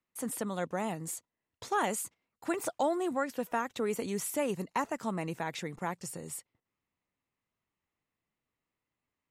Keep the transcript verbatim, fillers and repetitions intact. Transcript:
and similar brands. Plus, Quince only works with factories that use safe and ethical manufacturing practices.